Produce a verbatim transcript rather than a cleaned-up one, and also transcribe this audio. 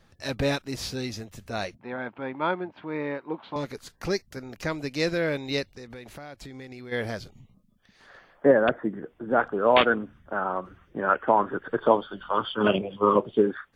about this season to date. There have been moments where it looks like it's clicked and come together, and yet there have been far too many where it hasn't. Yeah, that's exactly right. And, um, you know, at times it's, it's obviously frustrating as well because